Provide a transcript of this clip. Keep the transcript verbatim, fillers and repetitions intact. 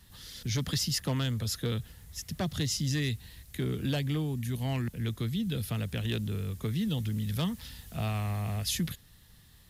Je précise quand même, parce que c'était pas précisé, que l'agglo, durant le Covid, enfin la période Covid en deux mille vingt, a supprimé